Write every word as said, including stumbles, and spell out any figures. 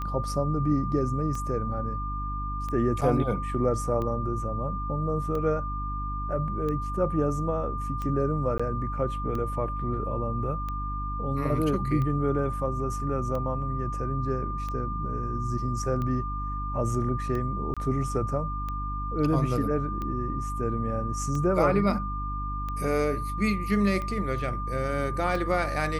kapsamlı bir gezmeyi isterim hani işte yeterli Anlıyorum. koşullar sağlandığı zaman. Ondan sonra e, kitap yazma fikirlerim var yani birkaç böyle farklı alanda. Onları hmm, bir gün böyle fazlasıyla zamanım yeterince işte e, zihinsel bir hazırlık şeyim oturursa tam öyle Anladım. bir şeyler e, isterim yani. Sizde var mı? Galiba e, bir cümle ekleyeyim de hocam. E, galiba yani